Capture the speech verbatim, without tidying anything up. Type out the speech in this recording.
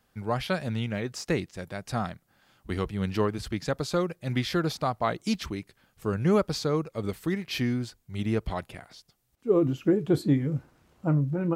in Russia and the United States at that time. We hope you enjoyed this week's episode, and be sure to stop by each week for a new episode of the Free to Choose Media Podcast. George, it's great to see you. I'm very much